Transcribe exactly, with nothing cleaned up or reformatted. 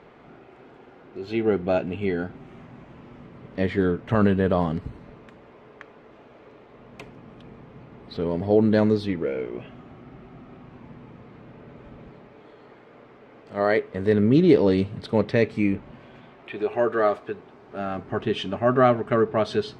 the zero button here as you're turning it on. So I'm holding down the zero. Alright, and then immediately it's going to take you to the hard drive uh, partition. The hard drive recovery process